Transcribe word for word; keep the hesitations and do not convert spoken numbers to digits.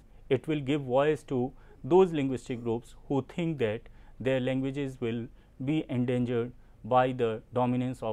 it will give voice to those linguistic groups who think that their languages will be endangered by the dominance of